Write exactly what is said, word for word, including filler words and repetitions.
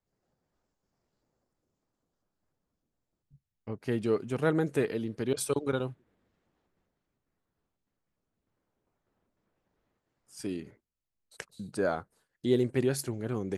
Ok, yo, yo realmente el Imperio Austrohúngaro, sí, ya. ¿Y el Imperio Austrohúngaro dónde